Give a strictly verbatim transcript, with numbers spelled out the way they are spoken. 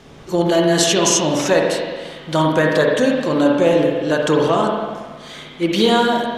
Les condamnations sont faites dans le Pentateuque, qu'on appelle la Torah, eh bien,